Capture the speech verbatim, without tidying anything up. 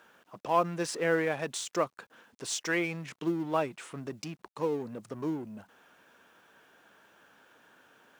Upon this area had struck the strange blue light from the deep cone of the moon.